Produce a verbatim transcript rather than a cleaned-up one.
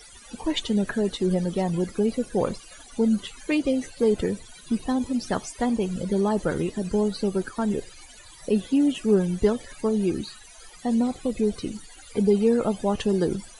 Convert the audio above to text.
The question occurred to him again with greater force when, three days later, he found himself standing in the library at Borlsover Conduit, a huge room built for use, and not for beauty, in the year of Waterloo.